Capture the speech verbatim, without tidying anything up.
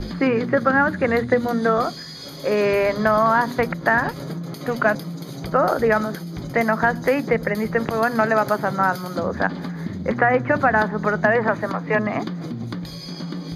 Sí, supongamos que en este mundo eh, no afecta tu caso, digamos, te enojaste y te prendiste en fuego, no le va a pasar nada al mundo, o sea, está hecho para soportar esas emociones